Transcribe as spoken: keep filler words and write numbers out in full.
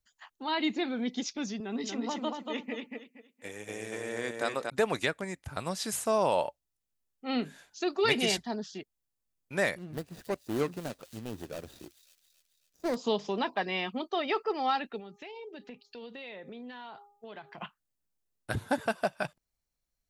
周り全部メキシコ人なのにマジマジで。えー、たの、でも逆に楽しそうん、すごいね、楽しい。ね、うん、メキシコって陽気なイメージがあるし。そうそうそう、なんかね、本当良くも悪くも全部適当で、みんなおおらか。